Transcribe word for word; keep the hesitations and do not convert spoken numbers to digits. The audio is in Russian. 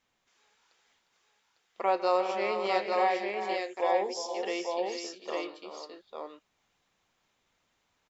продолжение гравити фолз третий сезон